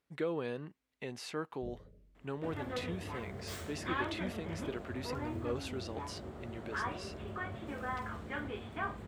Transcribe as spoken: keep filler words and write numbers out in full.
go in and circle no more than two things, basically the two things that are producing the most results in your business.